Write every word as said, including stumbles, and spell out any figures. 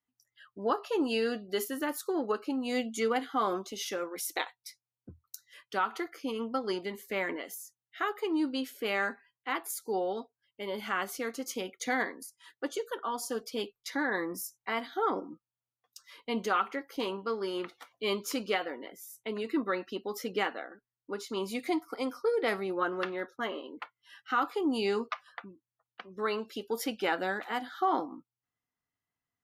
What can you, this is at school, what can you do at home to show respect? Doctor King believed in fairness. How can you be fair at school? And it has here to take turns. But you can also take turns at home. And Doctor King believed in togetherness. And you can bring people together, which means you can include everyone when you're playing. How can you bring people together at home?